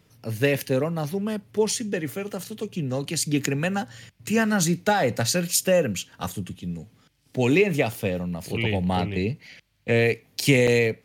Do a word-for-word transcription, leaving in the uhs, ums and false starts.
Δεύτερον, να δούμε πώς συμπεριφέρεται αυτό το κοινό και συγκεκριμένα τι αναζητάει, τα search terms αυτού του κοινού. Πολύ ενδιαφέρον αυτό πολύ, το κομμάτι. Ε, και